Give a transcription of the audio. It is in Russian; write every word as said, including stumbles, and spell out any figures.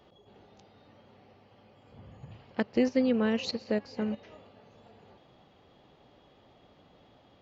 а ты занимаешься сексом